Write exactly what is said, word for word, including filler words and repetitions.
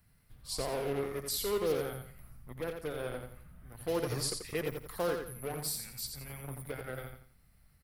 So it's sort of, we got the, the horse ahead of the cart in one sense, and then we've got a